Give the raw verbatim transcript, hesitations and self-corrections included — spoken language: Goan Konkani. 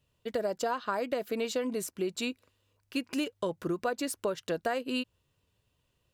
मॉनिटराच्या हाय डेफिनेशन डिस्प्लेची कितली अप्रुपाची स्पश्टताय ही!